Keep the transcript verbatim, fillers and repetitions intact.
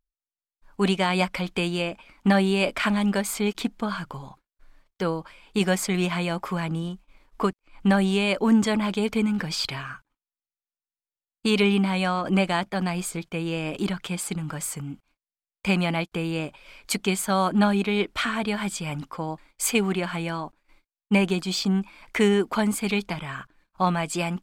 우리가 약할 때에 너희의 강한 것을 기뻐하고 또 이것을 위하여 구하니 곧 너희의 온전하게 되는 것이라. 이를 인하여 내가 떠나 있을 때에 이렇게 쓰는 것은 대면할 때에 주께서 너희를 파하려 하지 않고 세우려 하여 내게 주신 그 권세를 따라 엄하지 않게